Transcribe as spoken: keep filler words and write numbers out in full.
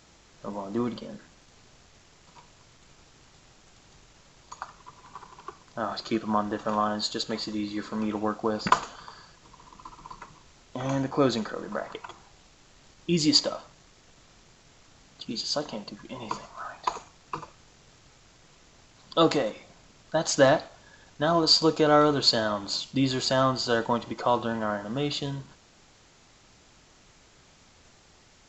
I want to do it again. I always keep them on different lines, just makes it easier for me to work with. And the closing curly bracket. Easy stuff. Jesus, I can't do anything right. Okay, that's that. Now let's look at our other sounds. These are sounds that are going to be called during our animation.